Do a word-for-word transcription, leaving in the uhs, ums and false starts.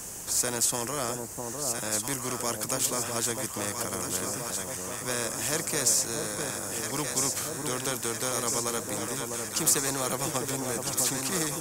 sene sonra e, bir grup arkadaşla haca gitmeye karar verdik. Ve herkes e, grup grup dörder dörder arabalara bindi. Kimse benim arabama binmedi çünkü